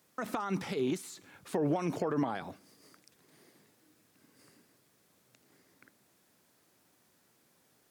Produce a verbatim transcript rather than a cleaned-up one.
marathon pace for one quarter mile.